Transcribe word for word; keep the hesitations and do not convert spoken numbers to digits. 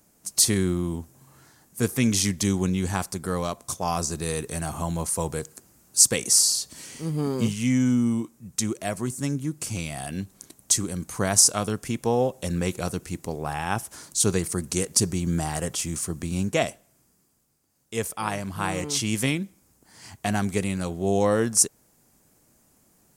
to the things you do when you have to grow up closeted in a homophobic space. Mm-hmm. You do everything you can to impress other people and make other people laugh so they forget to be mad at you for being gay. If I am high mm. achieving and I'm getting awards